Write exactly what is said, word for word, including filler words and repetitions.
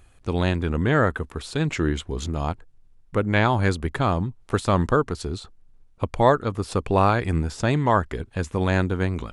The land in America for centuries was not, but now has become, for some purposes, a part of the supply in the same market as the land of England.